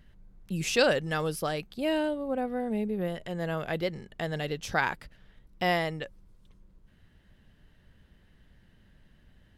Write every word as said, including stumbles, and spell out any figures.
you should. And I was like, yeah, whatever, maybe. And then I, I didn't. And then I did track. And